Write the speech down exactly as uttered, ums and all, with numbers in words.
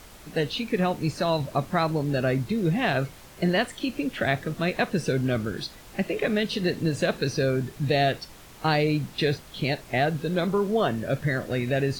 that she could help me solve a problem that I do have, and that's keeping track of my episode numbers. I think I mentioned it in this episode that I just can't add the number one, apparently. That is